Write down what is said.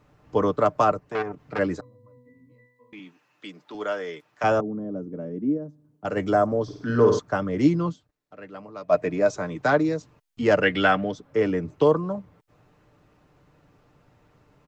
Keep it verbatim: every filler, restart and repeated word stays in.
Por otra parte, realizamos mantenimiento y pintura de cada una de las graderías, arreglamos los camerinos, arreglamos las baterías sanitarias y arreglamos el entorno